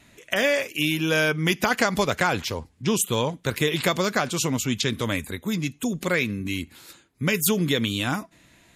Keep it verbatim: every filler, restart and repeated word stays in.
è il metà campo da calcio, giusto? Perché il campo da calcio sono sui cento metri, quindi tu prendi mezz'unghia mia